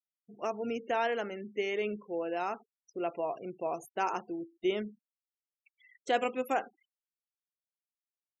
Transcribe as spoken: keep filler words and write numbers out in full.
a vomitare lamentele in coda sulla po- in posta a tutti. Cioè proprio fa...